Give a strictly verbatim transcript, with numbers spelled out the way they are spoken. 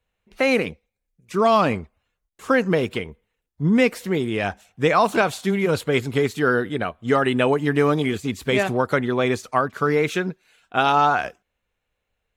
painting, drawing, printmaking, mixed media. They also have studio space in case you're, you know, you already know what you're doing and you just need space yeah. to work on your latest art creation. Uh,